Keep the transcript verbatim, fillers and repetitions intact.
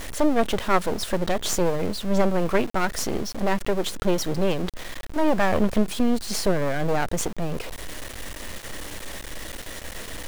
Some wretched hovels for the Dutch sailors, resembling great boxes, and after which the place was named, lay about in confused disorder on the opposite bank.